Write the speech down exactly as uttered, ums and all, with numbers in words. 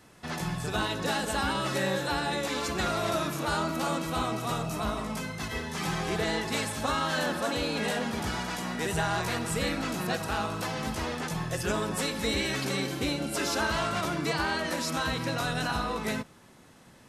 Zweites Auge reicht nur Frauen, Frauen, Frauen, Frauen, Frauen. Die Welt ist voll von ihnen, wir sagen's im Vertrauen. Es lohnt sich wirklich hinzuschauen, wir alle schmeicheln euren Augen.